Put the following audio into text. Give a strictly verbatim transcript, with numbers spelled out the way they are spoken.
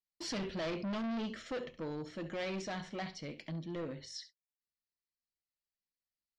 He also played non-league football for Grays Athletic and Lewes.